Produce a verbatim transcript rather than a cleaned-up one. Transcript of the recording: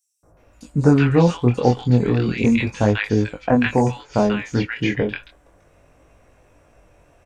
The result was ultimately indecisive, and both sides retreated.